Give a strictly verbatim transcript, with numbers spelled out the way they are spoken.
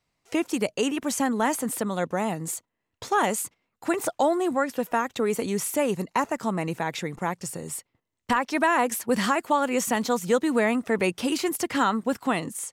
fifty to eighty percent less than similar brands. Plus, Quince only works with factories that use safe and ethical manufacturing practices. Pack your bags with high-quality essentials you'll be wearing for vacations to come with Quince.